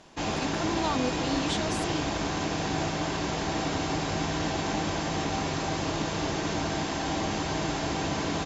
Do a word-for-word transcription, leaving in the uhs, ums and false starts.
If you come along with me, you shall see.